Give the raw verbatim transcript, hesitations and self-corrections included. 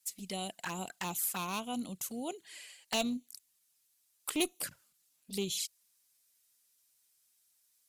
wieder er, erfahren und tun. Ähm, glücklich.